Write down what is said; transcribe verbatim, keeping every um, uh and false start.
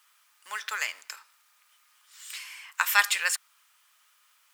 molto lento. A farcela